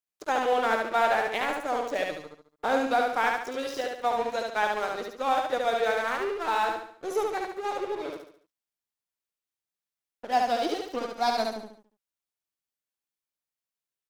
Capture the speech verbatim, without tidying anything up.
zwei Monaten war dein erster Hotelbesuch. Und dann fragst du mich jetzt, warum seit drei Monaten nicht läuft, ja, weil wir an waren. Das ist doch ganz klar logisch. Oder soll ich jetzt nur sagen, dass du